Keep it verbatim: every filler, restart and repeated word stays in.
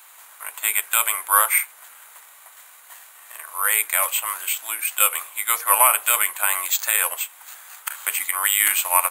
I'm going to take a dubbing brush and rake out some of this loose dubbing. You go through a lot of dubbing tying these tails, but you can reuse a lot of